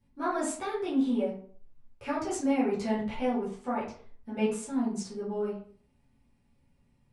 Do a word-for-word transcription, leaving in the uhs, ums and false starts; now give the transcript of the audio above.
Mama's standing here." Countess Mary turned pale with fright and made signs to the boy.